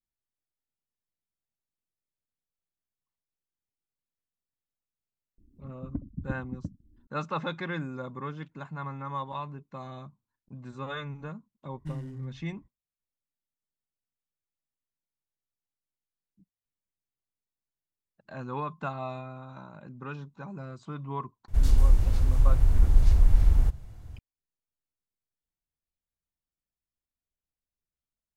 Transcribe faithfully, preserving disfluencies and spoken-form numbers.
اه فاهم يا اسطى. يا اسطى فاكر البروجكت اللي احنا عملناه مع بعض بتاع الديزاين ده او بتاع الماشين؟ اللي هو بتاع البروجكت على سوليد وورك اللي هو بتاع المبات ده.